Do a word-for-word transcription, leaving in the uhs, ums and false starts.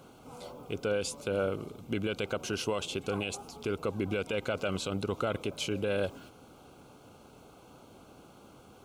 I to jest e, biblioteka przyszłości, to nie jest tylko biblioteka, tam są drukarki trzy D,